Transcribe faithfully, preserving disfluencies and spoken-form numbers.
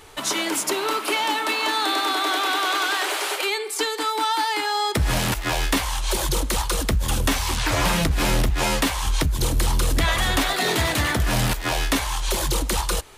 A chance to carry on into the wild. Na, na, na, na, na, na.